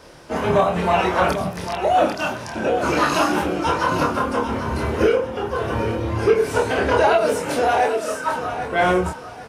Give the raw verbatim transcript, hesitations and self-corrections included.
That was close. Round.